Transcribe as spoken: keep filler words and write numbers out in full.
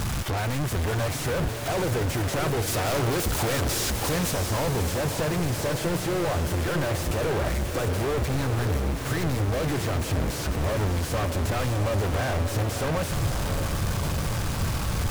Planning for your next trip? Elevate your travel style with Quince. Quince has all the jet-setting essentials you'll want for your next getaway, like European linen, premium luggage options, modern soft Italian leather bags, and so much